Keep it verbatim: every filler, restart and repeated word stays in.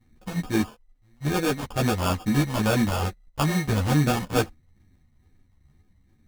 Praktisch. Mehrere Kameras nebeneinander, am der Hand am Brett.